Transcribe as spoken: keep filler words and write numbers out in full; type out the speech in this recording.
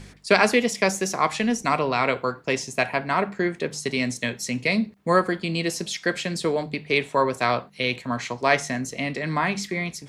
So as we discussed, this option is not allowed at workplaces that have not approved Obsidian's note syncing. Moreover, you need a subscription, so it won't be paid for without a commercial license. And in my experience,